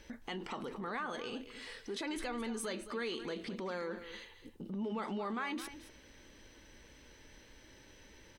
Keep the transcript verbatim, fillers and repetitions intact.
and public morality. So the Chinese government is like, great, like people are more, more mindful.